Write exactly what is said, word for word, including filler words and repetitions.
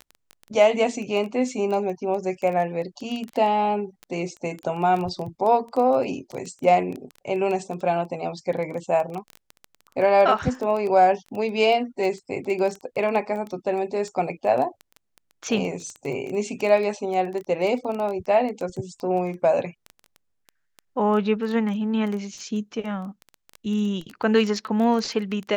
Ya el día siguiente sí nos metimos de que a la alberquita, este, tomamos un poco y pues ya el, el lunes temprano teníamos que regresar, ¿no? Pero la verdad que Oh, estuvo igual, muy bien, este, te digo, est- era una casa totalmente desconectada, sí. este, ni siquiera había señal de teléfono y tal, entonces estuvo muy padre. Oye, pues suena genial ese sitio. Y cuando dices como selvita,